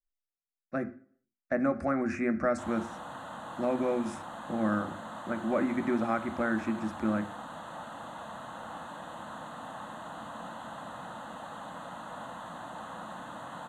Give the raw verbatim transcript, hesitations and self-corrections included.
like, at no point was she impressed with logos or, like, what you could do as a hockey player. She'd just be like,